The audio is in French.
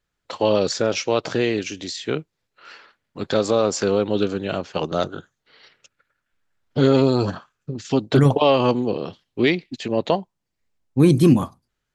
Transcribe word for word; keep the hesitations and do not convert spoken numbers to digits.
Trois, c'est un choix très judicieux. Le Casa, c'est vraiment devenu infernal. Euh, Faute de Alors, quoi, euh, oui, tu m'entends? oui, dis-moi.